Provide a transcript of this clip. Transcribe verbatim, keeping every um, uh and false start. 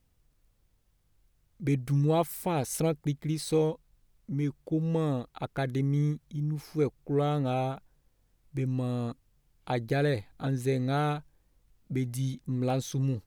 Bedunmu afa sra klikli so mekoma akademi inufuɛ kura ŋa bema ajale anzɛ ŋa bedi mlaŋsumu.